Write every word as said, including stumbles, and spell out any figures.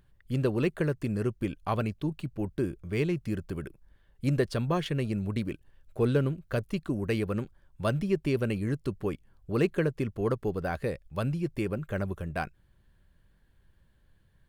இந்த உலைக்களத்தின் நெருப்பில் அவனைத் தூக்கிப் போட்டு வேலை தீர்த்துவிடு இந்தச் சம்பாஷணையின் முடிவில் கொல்லனும் கத்திக்கு உடையவனும் வந்தியத்தேவனை இழுத்துப் போய் உலைக்களத்தில் போடப் போவதாக வந்தியத்தேவன் கனவு கண்டான்.